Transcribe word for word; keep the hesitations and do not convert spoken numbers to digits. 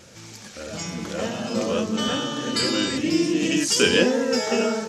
Когда волна говорит света